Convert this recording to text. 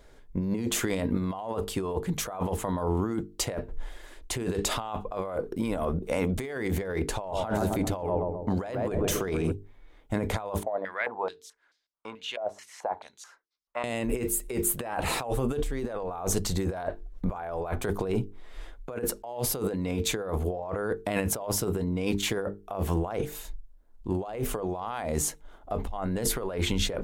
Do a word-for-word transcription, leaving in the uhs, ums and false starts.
nutrient molecule can travel from a root tip to the top of a, you know, a very, very tall, hundreds of feet tall redwood tree in the California redwoods in just seconds. And it's it's that health of the tree that allows it to do that bioelectrically, but it's also the nature of water, and it's also the nature of life. Life relies upon this relationship